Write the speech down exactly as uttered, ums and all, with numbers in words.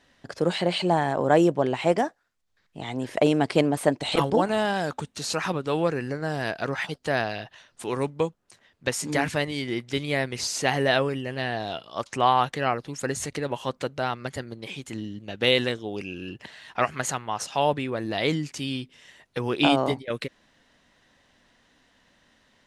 انك تروح رحلة قريب ولا حاجة؟ يعني في اي مكان مثلا هو تحبه؟ انا كنت صراحة بدور ان انا اروح حتة في اوروبا، بس انت مم. عارفة يعني الدنيا مش سهلة اوي ان انا اطلعها كده على طول، فلسه كده بخطط بقى عامة من ناحية المبالغ وال اروح مثلا مع اصحابي ولا عيلتي، وايه اه، الدنيا وكده.